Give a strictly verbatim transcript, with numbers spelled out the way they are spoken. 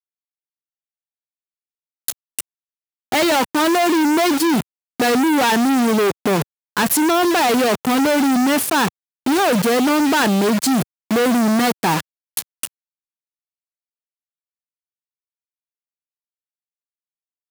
ẹyọ kan lórí méjì pẹ̀lú àmì ìròpọ̀ àti nọ́mbà ẹyọ kan lórí mẹ́fà yóò jẹ́ nọ́mbà méjì lórí mẹ́ta.